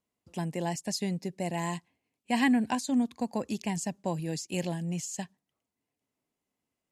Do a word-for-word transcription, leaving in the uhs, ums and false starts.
skotlantilaista syntyperää ja hän on asunut koko ikänsä Pohjois-Irlannissa.